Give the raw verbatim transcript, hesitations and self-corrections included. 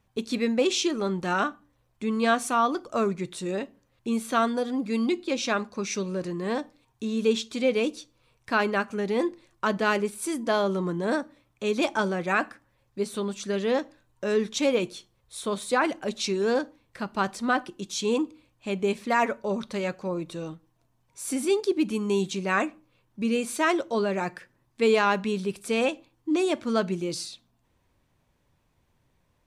iki bin beş yılında Dünya Sağlık Örgütü, insanların günlük yaşam koşullarını iyileştirerek kaynakların adaletsiz dağılımını ele alarak ve sonuçları ölçerek sosyal açığı kapatmak için hedefler ortaya koydu. Sizin gibi dinleyiciler bireysel olarak veya birlikte ne yapılabilir?